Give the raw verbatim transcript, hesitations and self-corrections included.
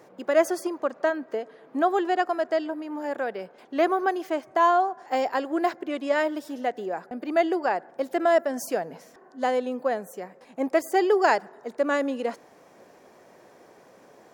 Y para eso es importante no volver a cometer los mismos errores. Le hemos manifestado eh, algunas prioridades legislativas. En primer lugar, el tema de pensiones, la delincuencia. En tercer lugar, el tema de migración.